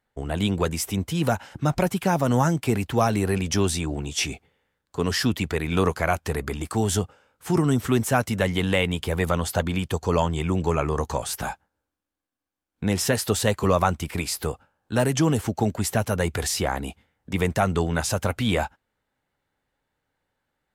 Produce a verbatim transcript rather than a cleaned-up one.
una lingua distintiva, ma praticavano anche rituali religiosi unici. Conosciuti per il loro carattere bellicoso, furono influenzati dagli Elleni che avevano stabilito colonie lungo la loro costa. Nel sesto secolo avanti Cristo, la regione fu conquistata dai Persiani, diventando una satrapia